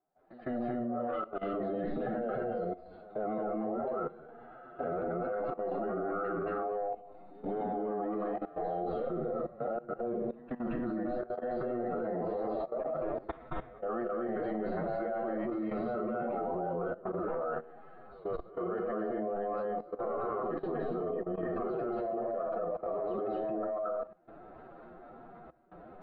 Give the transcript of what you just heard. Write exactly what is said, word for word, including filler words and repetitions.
two more independents and no more. And then that's what we were doing. We'll be assholes. Do the exact same thing. Everything is exactly symmetrical in that regard. So everything lines up perfectly. So you put this on the